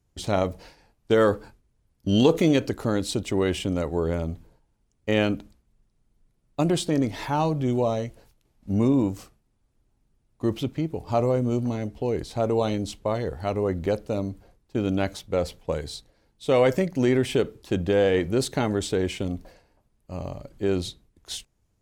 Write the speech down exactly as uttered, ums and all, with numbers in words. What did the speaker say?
have, they're looking at the current situation that we're in and understanding, how do I move groups of people? How do I move my employees? How do I inspire? How do I get them to the next best place? So I think leadership today, this conversation uh, is